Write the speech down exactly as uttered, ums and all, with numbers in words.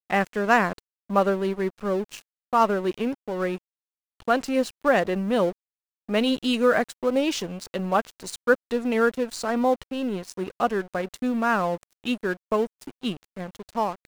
After that, motherly reproach, fatherly inquiry, plenteous bread and milk, many eager explanations, and much descriptive narrative simultaneously uttered by two mouths eager both to eat and to talk.